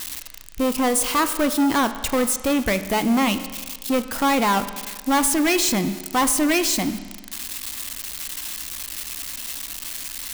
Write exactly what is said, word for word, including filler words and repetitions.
because half waking up towards daybreak that night, he had cried out, "Laceration! Laceration!"